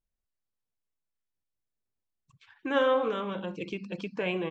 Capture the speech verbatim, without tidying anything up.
Não, não, aqui, aqui aqui tem, né?